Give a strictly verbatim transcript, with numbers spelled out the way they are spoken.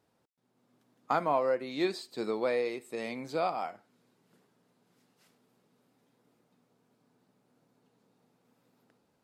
I'm already used to the way things are.